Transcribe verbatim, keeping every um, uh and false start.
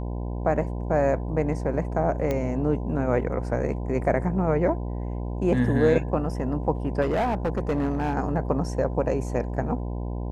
para, para Venezuela, está, eh, Nu- Nueva York, o sea, de, de Caracas, Nueva York, y estuve Ujú. conociendo un poquito allá porque tenía una, una conocida por ahí cerca, ¿no?